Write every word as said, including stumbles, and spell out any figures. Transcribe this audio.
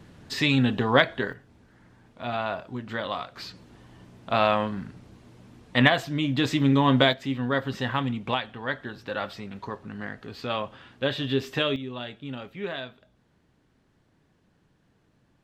seeing a director uh, with dreadlocks. Um, and that's me just even going back to even referencing how many black directors that I've seen in corporate America. So that should just tell you, like, you know, if you have